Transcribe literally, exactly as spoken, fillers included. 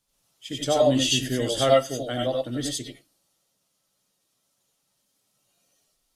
She told me she feels hopeful and optimistic.